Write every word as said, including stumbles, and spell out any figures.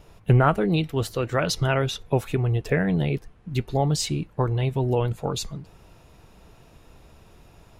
Another need was to address matters of humanitarian aid, diplomacy, or naval law enforcement.